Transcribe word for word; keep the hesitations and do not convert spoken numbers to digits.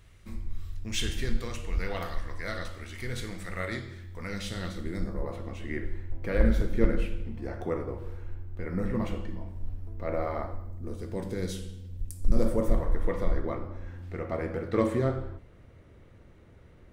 Un seiscientos, pues da igual, hagas lo que hagas, pero si quieres ser un Ferrari, con esa gasolina no lo vas a conseguir. Que hayan excepciones, de acuerdo, pero no es lo más óptimo. Para los deportes, no de fuerza, porque fuerza da igual, pero para hipertrofia,